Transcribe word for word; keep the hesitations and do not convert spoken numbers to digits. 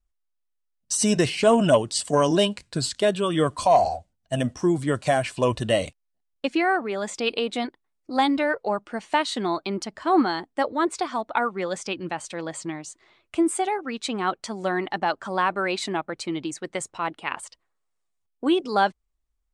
See the show notes for a link to schedule your call and improve your cash flow today. If you're a real estate agent, lender, or professional in Tacoma that wants to help our real estate investor listeners, consider reaching out to learn about collaboration opportunities with this podcast. We'd love